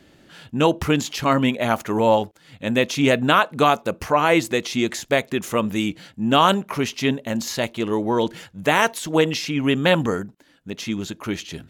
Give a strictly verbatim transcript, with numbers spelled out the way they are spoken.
no Prince Charming after all, and that she had not got the prize that she expected from the non-Christian and secular world. That's when she remembered that she was a Christian.